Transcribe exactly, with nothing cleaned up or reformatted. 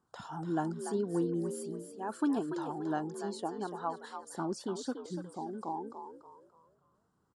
唐良智會面時，也歡迎唐良智上任後首次率團訪港。